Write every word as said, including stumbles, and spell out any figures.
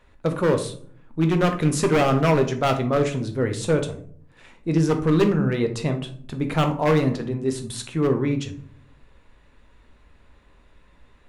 Of course, we do not consider our knowledge about emotions very certain. It is a preliminary attempt to become oriented in this obscure region.